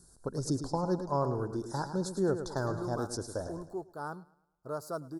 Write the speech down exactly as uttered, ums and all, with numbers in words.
But as he plodded onward, the atmosphere of town had its effect.